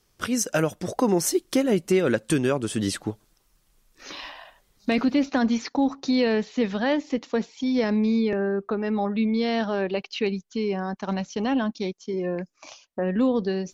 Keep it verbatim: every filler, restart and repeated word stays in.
Prise. Alors pour commencer, quelle a été la teneur de ce discours ? Bah écoutez, c'est un discours qui, euh, c'est vrai, cette fois-ci a mis euh, quand même en lumière euh, l'actualité internationale hein, qui a été euh, euh, lourde